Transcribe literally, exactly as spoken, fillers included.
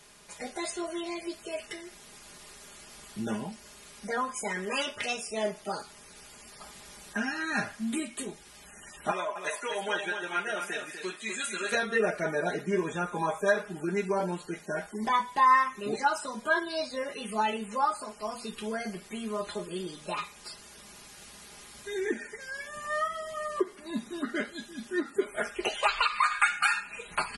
T'as sauvé la vie de quelqu'un? Non. Donc ça m'impressionne pas. Ah! Du tout. Alors, est-ce qu'au moins je vais te demander un service? Peux-tu juste regarder la caméra et dire aux gens comment faire pour venir voir mon spectacle? Papa, les oh. gens sont pas niaiseux, ils vont aller voir sur ton site web et puis ils vont trouver les dates.